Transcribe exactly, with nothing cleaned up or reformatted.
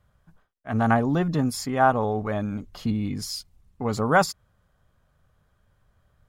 And then I lived in Seattle when Keyes was arrested.